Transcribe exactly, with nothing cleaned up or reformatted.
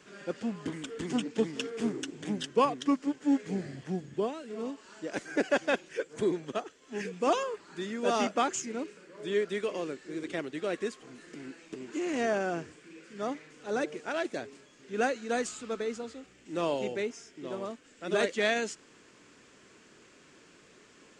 boom, boom, boom, boom, boom, boom, ba, boom, boom, boom, boom, boom, ba, you know? Yeah. Boom, ba, boom, ba. Do you uh, beatbox, you know? Do you do you go? Oh, look, look at the camera. Do you go like this? Yeah. You know, I like it. I like that. You like you like super bass also? No. Deep bass? You no. Don't know? You like, like jazz?